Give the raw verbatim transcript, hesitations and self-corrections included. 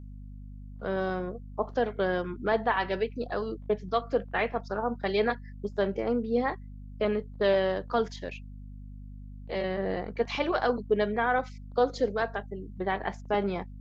آه، اكتر آه، ماده عجبتني قوي كانت الدكتور بتاعتها بصراحه مخلينا مستمتعين بيها. كانت كلتشر. كانت حلوه قوي، كنا بنعرف كلتشر بقى بتاعت ال- بتاعت اسبانيا.